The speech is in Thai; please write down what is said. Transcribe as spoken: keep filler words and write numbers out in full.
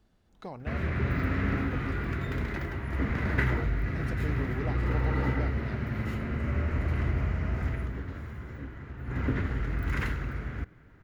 ก่อนหน้านี้จะไปรู้หลักว่าต้องเป็นแบบนั้น